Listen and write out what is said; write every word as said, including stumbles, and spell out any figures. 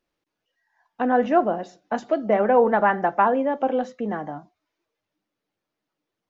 En els joves es pot veure una banda pàl·lida per l'espinada.